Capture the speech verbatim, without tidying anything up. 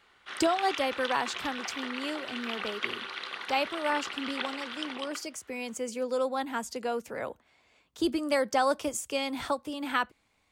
Don't let diaper rash come between you and your baby. Diaper rash can be one of the worst experiences your little one has to go through. Keeping their delicate skin healthy and happy